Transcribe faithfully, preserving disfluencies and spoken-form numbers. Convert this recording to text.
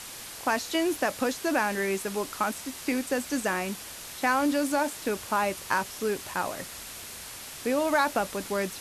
Questions that push the boundaries of what constitutes as design challenges us to apply its absolute power. We will wrap up with words